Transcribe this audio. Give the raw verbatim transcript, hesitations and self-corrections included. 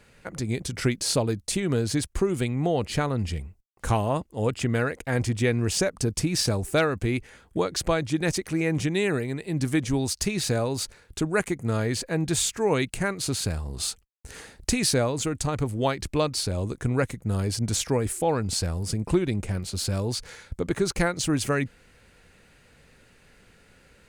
Adapting it to treat solid tumours is proving more challenging. C A R, or chimeric antigen receptor T-cell therapy, works by genetically engineering an individual's T-cells to recognise and destroy cancer cells. T-cells are a type of white blood cell that can recognise and destroy foreign cells, including cancer cells, but because cancer is very